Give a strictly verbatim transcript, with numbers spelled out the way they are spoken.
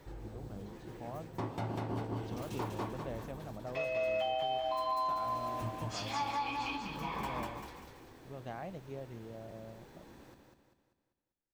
Lúc này chịu khó chịu khó tìm vấn đề xem nó nằm ở đâu. Không phải vừa gái này kia thì